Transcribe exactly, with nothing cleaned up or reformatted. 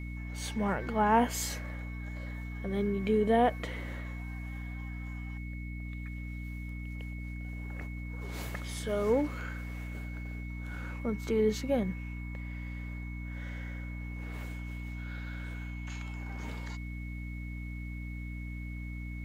smart glass, and then you do that. So let's do this again.